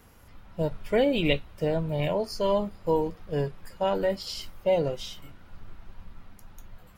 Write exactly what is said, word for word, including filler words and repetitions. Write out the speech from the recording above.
A pre-elector may also hold a college fellowship.